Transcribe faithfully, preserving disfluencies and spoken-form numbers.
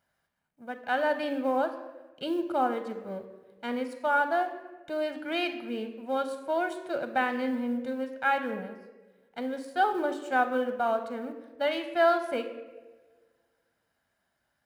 But Aladdin was incorrigible, and his father, to his great grief, was forced to abandon him to his idleness, and was so much troubled about him that he fell sick.